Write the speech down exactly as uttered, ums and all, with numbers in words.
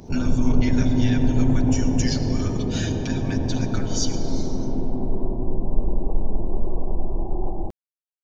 L'avant et l'arrière de la voiture du joueur permettent la collision.